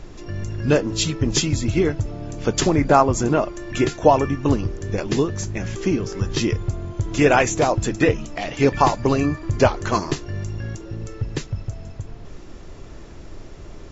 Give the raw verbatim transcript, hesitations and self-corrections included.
Nothing cheap and cheesy here. For twenty dollars and up, get quality bling that looks and feels legit. Get iced out today at hip hop bling dot com.